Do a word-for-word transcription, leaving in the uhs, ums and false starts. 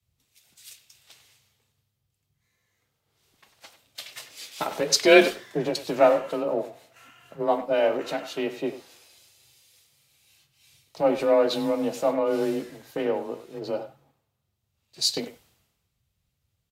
That bit's good. We just developed a little lump there, which actually, if you close your eyes and run your thumb over, you can feel that there's a distinct